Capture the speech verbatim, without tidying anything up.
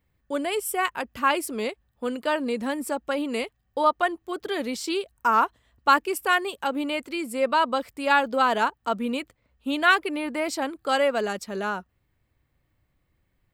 उन्नैस सए अट्ठाइस मे हुनकर निधनसँ पहिने ओ अपन पुत्र ऋषि आ पाकिस्तानी अभिनेत्री जेबा बख्तियार द्वारा अभिनीत हिनाक निर्देशन करय वला छलाह।